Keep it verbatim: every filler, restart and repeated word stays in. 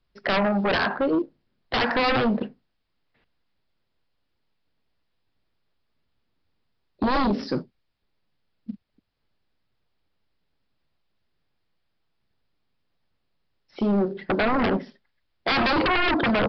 cava um buraco e taca lá dentro. Isso. Sim, fica bem mais. É bem comum